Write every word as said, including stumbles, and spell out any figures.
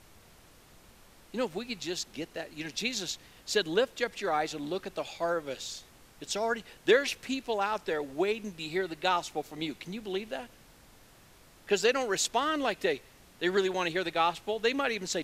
You know, if we could just get that. You know, Jesus said, lift up your eyes and look at the harvest. It's already, there's people out there waiting to hear the gospel from you. Can you believe that? Because they don't respond like they, they really want to hear the gospel. They might even say,